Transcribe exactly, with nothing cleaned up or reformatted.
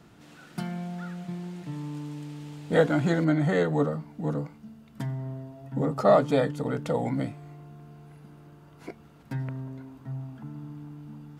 They had done hit him in the head with a with a with a car jack, so they told me.